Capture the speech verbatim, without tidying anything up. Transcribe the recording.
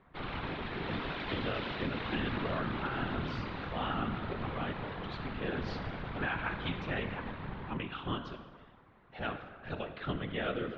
end up in a landmark as club, alright? Just because, I mean, I, I can't tell you how many hunts have, have, have like come together